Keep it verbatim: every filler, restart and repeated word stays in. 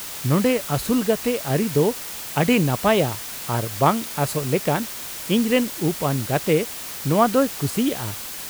ᱱᱚᱸᱰᱮ ᱟᱹᱥᱩᱞ ᱜᱟᱛᱮ ᱟᱹᱨᱤ ᱫᱚ ᱟᱹᱰᱤ ᱱᱟᱯᱟᱭᱟ ᱟᱨ ᱵᱟᱝ ᱟᱸᱥᱚᱜ ᱞᱮᱠᱟᱱ ᱾ ᱤᱧᱨᱮᱱ ᱩᱯᱼᱟᱱ ᱜᱟᱛᱮ ᱱᱚᱶᱟ ᱫᱚᱭ ᱠᱩᱥᱤᱭᱟᱜᱼᱟ ᱾